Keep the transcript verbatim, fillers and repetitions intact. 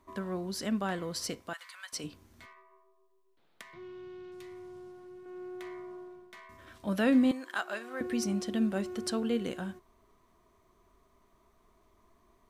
The rules and bylaws set by the committee. Although men are overrepresented in both the Taulelea